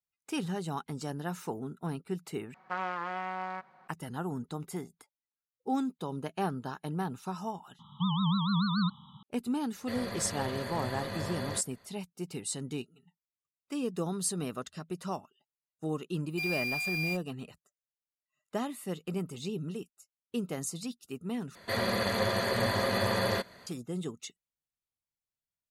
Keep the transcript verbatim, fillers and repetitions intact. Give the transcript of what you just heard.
tillhör jag en generation och en kultur att den har ont om tid. Ont om det enda en människa har. Ett människoliv i Sverige varar i genomsnitt trettio tusen dygn. Det är de som är vårt kapital, vår individuella förmögenhet. Därför är det inte rimligt, inte ens riktigt människor. Tiden gjort